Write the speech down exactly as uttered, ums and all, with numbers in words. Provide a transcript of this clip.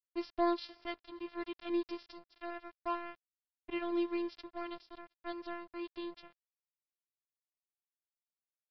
This bounce effect can be heard at any distance, however far, but it only rings to warn us that our friends are in great danger.